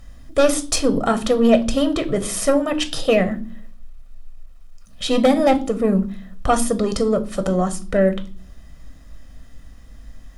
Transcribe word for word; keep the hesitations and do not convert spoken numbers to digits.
This too, after we had tamed it with so much care. She then left the room, possibly to look for the lost bird.